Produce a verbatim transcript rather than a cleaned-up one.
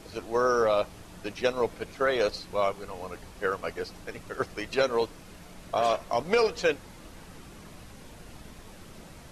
as it were, uh, the General Petraeus, well, we don't want to compare him, I guess, to any earthly general, uh, a militant